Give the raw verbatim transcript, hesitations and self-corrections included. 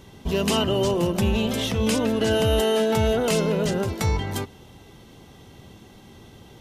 منو میشوره